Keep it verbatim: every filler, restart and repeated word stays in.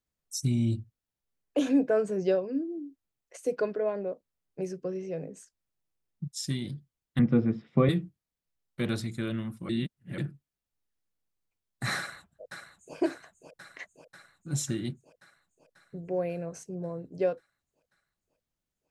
Sí, Entonces yo mm, estoy comprobando mis suposiciones. sí. Entonces fue, pero se quedó en un folle. Sí. Bueno, Simón, yo